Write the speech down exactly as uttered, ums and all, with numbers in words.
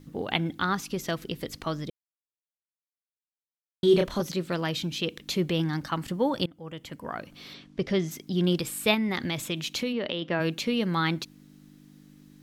and ask yourself if it's positive. You need a positive relationship to being uncomfortable in order to grow, because you need to send that message to your ego, to your mind.